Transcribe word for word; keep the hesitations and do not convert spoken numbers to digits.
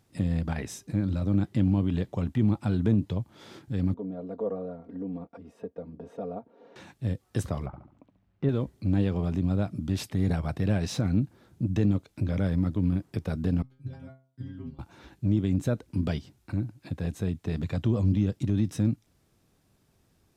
E, baiz, la donna immobile qual piuma al vento, emakume aldakorra da luma haizetan bezala, e, ez da hola. Edo, nahiago baldin bada beste era batera esan, denok gara emakume eta denok gara luma. Ni behintzat bai, eh? Eta ez zaite bekatu handia iruditzen